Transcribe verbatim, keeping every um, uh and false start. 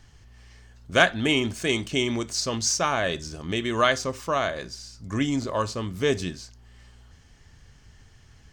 That main thing came with some sides, maybe rice or fries, greens or some veggies.